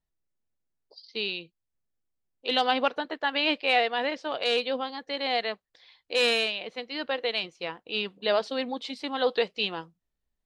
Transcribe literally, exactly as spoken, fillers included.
Sí. Y lo más importante también es que además de eso, ellos van a tener eh, sentido de pertenencia y le va a subir muchísimo la autoestima.